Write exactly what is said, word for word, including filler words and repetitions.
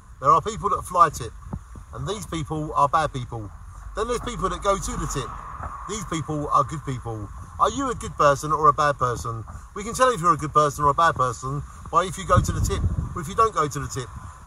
There are people that fly tip, and these people are bad people. Then there's people that go to the tip. These people are good people. Are you a good person or a bad person? We can tell if you're a good person or a bad person by if you go to the tip or if you don't go to the tip.